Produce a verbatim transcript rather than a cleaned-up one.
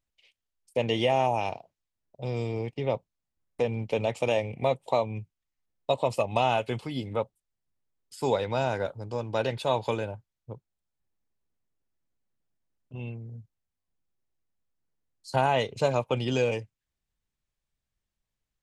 แซนเดย่าเออที่แบบเป็นเป็นนักแสดงมากความมากความสามารถเป็นผู้หญิงแบบสวยมากอะคุณต้นบาสยังชอบเขาเลยนะแบบอืมใช่ใช่ครับคนนี้เลย